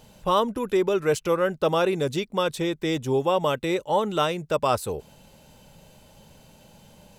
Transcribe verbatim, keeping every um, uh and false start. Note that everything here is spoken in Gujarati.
ફાર્મ ટુ ટેબલ રેસ્ટોરન્ટ તમારી નજીકમાં છે તે જોવા માટે ઓનલાઇન તપાસો.